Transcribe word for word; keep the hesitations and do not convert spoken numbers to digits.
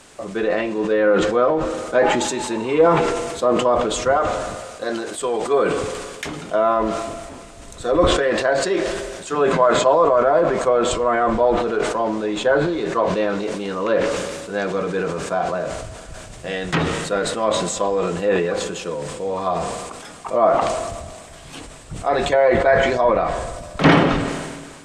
a bit of angle there as well. Battery sits in here, some type of strap, and it's all good. Um, so it looks fantastic. It's really quite solid, I know, because when I unbolted it from the chassis, it dropped down and hit me in the leg. So now I've got a bit of a fat lap. And so it's nice and solid and heavy, that's for sure, four half. Alright, undercarriage battery holder.